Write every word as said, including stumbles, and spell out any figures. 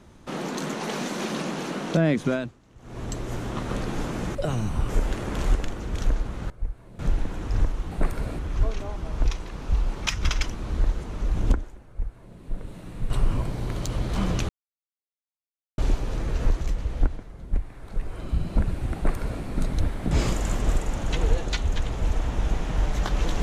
Thanks, man. Oh.